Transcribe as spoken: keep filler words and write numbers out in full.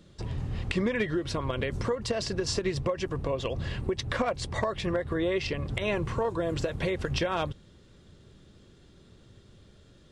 Community groups on Monday protested the city's budget proposal, which cuts parks and recreation and programs that pay for jobs.